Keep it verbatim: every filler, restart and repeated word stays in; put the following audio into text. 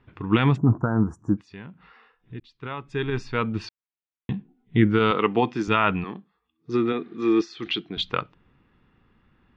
Проблема с тази инвестиция е, че трябва целият свят да се и да работи заедно, за да, за да се случат нещата.